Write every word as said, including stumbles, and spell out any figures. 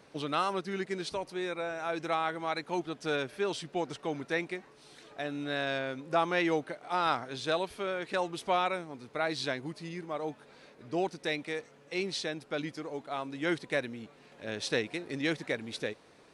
Onze naam natuurlijk in de stad weer uh, uitdragen, maar ik hoop dat uh, veel supporters komen tanken. En uh, daarmee ook A, zelf uh, geld besparen, want de prijzen zijn goed hier, maar ook door te tanken één cent per liter ook aan de Jeugdacademy uh, steken, in de Jeugdacademy steken.